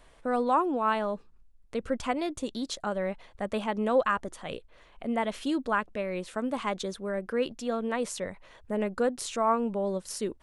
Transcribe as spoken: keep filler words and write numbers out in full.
For a long while, they pretended to each other that they had no appetite, and that a few blackberries from the hedges were a great deal nicer than a good strong bowl of soup.